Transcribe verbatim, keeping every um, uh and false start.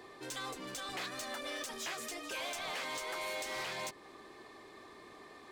No, no, I'll never trust again.